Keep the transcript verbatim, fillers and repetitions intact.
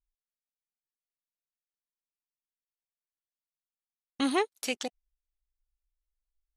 Ujú, sí, cla